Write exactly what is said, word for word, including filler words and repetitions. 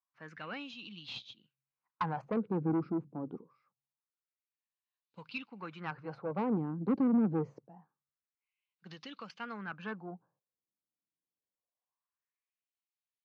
Bez gałęzi i liści. A następnie wyruszył w podróż. Po kilku godzinach wiosłowania dotarł na wyspę. Gdy tylko stanął na brzegu,